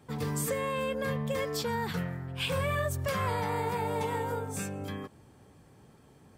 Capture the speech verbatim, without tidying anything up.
Say now get your hands back.